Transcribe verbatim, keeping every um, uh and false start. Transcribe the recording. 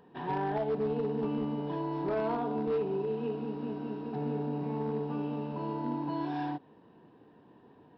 hiding from me.